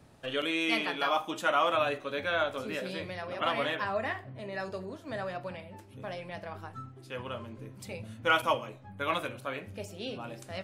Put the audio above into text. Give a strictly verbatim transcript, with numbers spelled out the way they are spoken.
Yoli la va a escuchar ahora a la discoteca todo el sí, día. Sí, sí, me la voy a poner, poner ahora en el autobús, me la voy a poner sí. para irme a trabajar. Seguramente. Sí. Pero ha estado guay. Reconócelo, ¿está bien? Que sí. Vale. Está de